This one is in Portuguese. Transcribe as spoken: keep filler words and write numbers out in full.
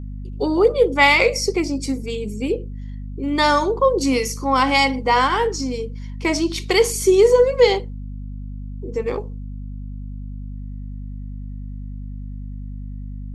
O universo que a gente vive não condiz com a realidade que a gente precisa viver. Entendeu?